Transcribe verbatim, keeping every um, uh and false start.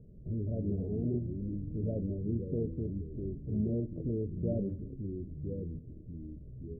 He had no army, he had no resources, no clear strategy.